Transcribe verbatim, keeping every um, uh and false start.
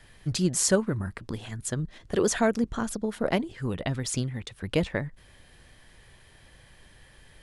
indeed so remarkably handsome that it was hardly possible for any who had ever seen her to forget her.